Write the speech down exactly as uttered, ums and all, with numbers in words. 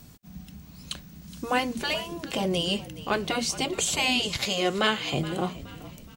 Mae'n flin gen i, ond does dim lle i chi yma heno.